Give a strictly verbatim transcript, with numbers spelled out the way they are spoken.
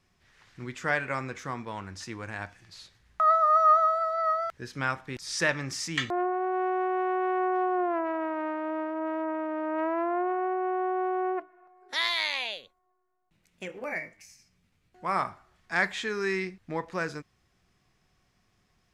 And we tried it on the trombone and see what happens. This mouthpiece, seven C. Hey! It works. Wow, actually more pleasant.